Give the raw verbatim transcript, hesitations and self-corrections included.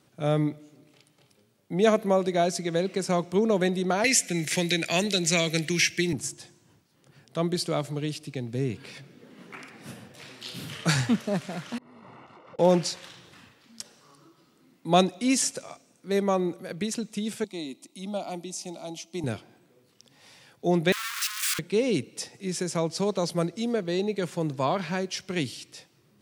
Ähm, mir hat mal die geistige Welt gesagt, Bruno, wenn die meisten von den anderen sagen, du spinnst, dann bist du auf dem richtigen Weg. Und man ist, wenn man ein bisschen tiefer geht, immer ein bisschen ein Spinner. Und wenn es tiefer geht, ist es halt so, dass man immer weniger von Wahrheit spricht,